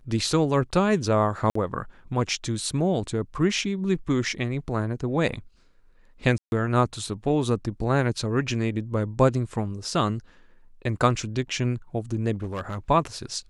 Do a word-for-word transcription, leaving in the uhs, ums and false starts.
The solar tides are, however, much too small to appreciably push any planet away. Hence, we are not to suppose that the planets originated by budding from the Sun, in contradiction of the nebular hypothesis.